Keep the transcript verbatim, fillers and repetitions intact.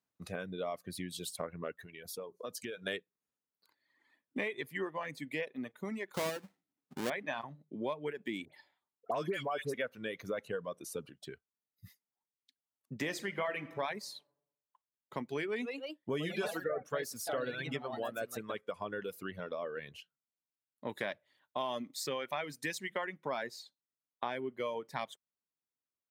to end it off because he was just talking about Acuna. So let's get it, Nate. Nate, if you were going to get an Acuna card right now, what would it be? I'll give my take after Nate because I care about this subject too. Disregarding price completely? Well, well you, you disregard price to start and then give him one that's in like the one hundred to three hundred dollars range. Okay. Um, so if I was disregarding price, I would go top